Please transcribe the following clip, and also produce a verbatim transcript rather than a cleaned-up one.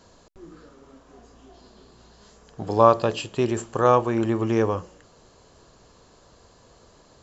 влад а четыре вправо или влево